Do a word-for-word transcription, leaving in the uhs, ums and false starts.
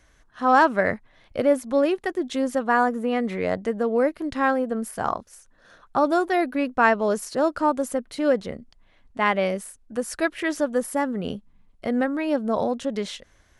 However, it is believed that the Jews of Alexandria did the work entirely themselves, although their Greek Bible is still called the Septuagint, that is, the Scriptures of the seventy, in memory of the old tradition.